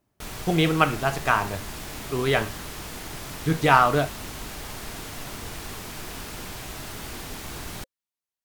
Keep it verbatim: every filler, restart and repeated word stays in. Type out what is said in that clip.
พรุ่งนี้มันวันหยุดราชการเลยรู้ยังหยุดยาวด้วย